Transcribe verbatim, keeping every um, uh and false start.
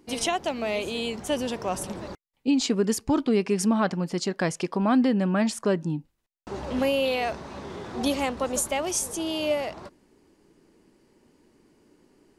дівчатами, і це дуже класно. Інші види спорту, у яких змагатимуться черкаські команди, не менш складні. Ми бігаємо по місцевості,